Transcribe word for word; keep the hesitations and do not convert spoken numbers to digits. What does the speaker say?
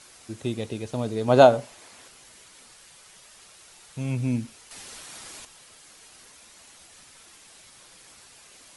ठीक है ठीक है, समझ गए, मजा। हम्म हम्म।